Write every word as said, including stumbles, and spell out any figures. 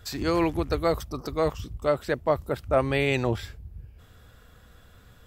Joulukuuta kaksituhattakaksikymmentäkaksi ja pakkasta miinus.